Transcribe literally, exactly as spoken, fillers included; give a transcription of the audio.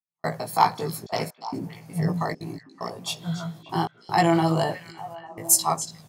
effective life if you're partying in college. Uh-huh. Um, I don't know that it's talked